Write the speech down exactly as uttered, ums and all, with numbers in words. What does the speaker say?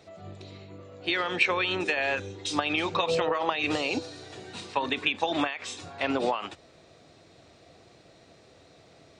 Here I'm showing the, my new custom ROM I made for the People Max M one.